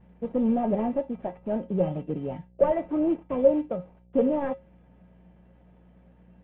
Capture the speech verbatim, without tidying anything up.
es una gran satisfacción y alegría. ¿Cuáles son mis talentos? ¿Qué me hace?